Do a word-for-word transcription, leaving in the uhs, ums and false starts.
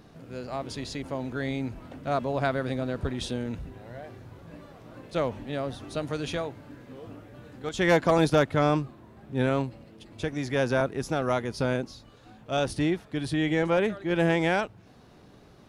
There's obviously Seafoam Green, uh, but we'll have everything on there pretty soon. All right. So, you know, something for the show. Go check out Callings dot com. You know, check these guys out. It's not rocket science. Uh, Steve, good to see you again, buddy. Good to hang out.